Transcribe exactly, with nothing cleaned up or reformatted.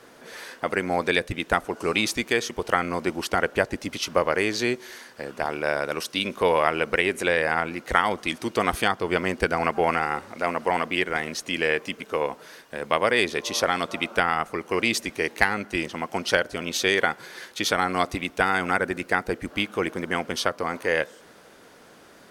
Avremo delle attività folcloristiche, si potranno degustare piatti tipici bavaresi, eh, dal, dallo stinco al brezle agli krauti, il tutto annaffiato ovviamente da una buona, da una buona birra in stile tipico eh, bavarese. Ci saranno attività folcloristiche, canti, insomma concerti ogni sera, ci saranno attività e un'area dedicata ai più piccoli, quindi abbiamo pensato anche